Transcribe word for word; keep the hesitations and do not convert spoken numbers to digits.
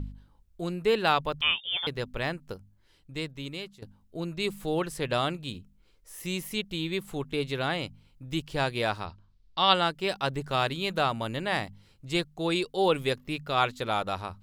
उं'दे लापता होने दे परैंत्त दे दिनें च उं'दी फ़ोर्ड सेडान गी सीसीटीवी फुटेज राहें दिक्खेआ गेआ हा, हालां-के अधिकारियें दा मन्नना ऐ जे कोई होर व्यक्ति कार चला दा हा।